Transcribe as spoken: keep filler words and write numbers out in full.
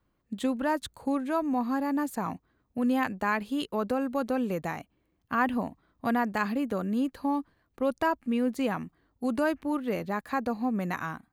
ᱡᱩᱵᱚᱨᱟᱡᱽ ᱠᱷᱩᱨᱨᱚᱢ ᱢᱚᱦᱟᱨᱟᱱᱟ ᱥᱟᱣ ᱩᱱᱤᱭᱟᱜ ᱫᱟᱹᱲᱦᱤ ᱚᱫᱚᱞᱼᱵᱚᱫᱚᱞ ᱞᱮᱫᱟᱭ, ᱟᱨᱦᱚᱸ ᱚᱱᱟ ᱫᱟᱹᱲᱦᱤ ᱫᱚ ᱱᱤᱛ ᱦᱚᱸ ᱯᱨᱚᱛᱟᱯ ᱢᱤᱭᱩᱡᱤᱭᱟᱢ, ᱩᱫᱚᱭᱯᱩᱨ ᱨᱮ ᱨᱟᱠᱷᱟ ᱫᱚᱦᱚ ᱢᱮᱱᱟᱜᱼᱟ ᱾